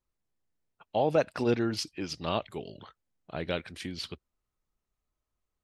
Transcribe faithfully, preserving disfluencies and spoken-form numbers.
All that glitters is not gold. I got confused with